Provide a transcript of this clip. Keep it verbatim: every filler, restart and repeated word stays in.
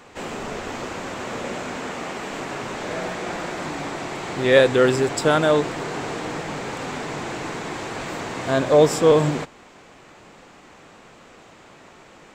Yeah, there is a tunnel, and also